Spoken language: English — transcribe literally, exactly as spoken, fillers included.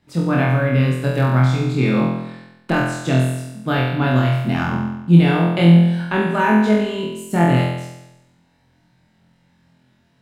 to whatever it is that they're rushing to. That's just like my life now, you know? And I'm glad Jenny said it